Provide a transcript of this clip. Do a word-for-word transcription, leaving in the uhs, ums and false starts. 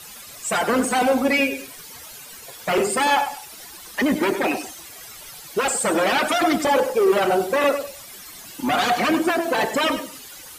साधन सामुग्री, पैसा आणि वेतन या सगळ्याचा विचार केल्यानंतर मराठ्यांचं त्याच्या